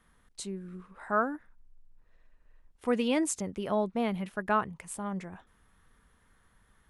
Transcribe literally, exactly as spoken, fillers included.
to her? For the instant, the old man had forgotten Cassandra.